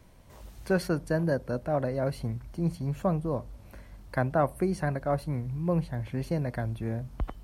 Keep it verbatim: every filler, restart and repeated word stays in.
这是真的得到了邀请进行创作，感到非常的高兴，梦想实现的感觉。